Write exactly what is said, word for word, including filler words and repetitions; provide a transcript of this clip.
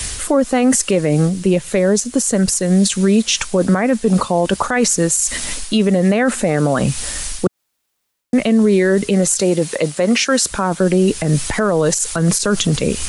For Thanksgiving, the affairs of the Simpsons reached what might have been called a crisis, even in their family, and reared in a state of adventurous poverty and perilous uncertainty.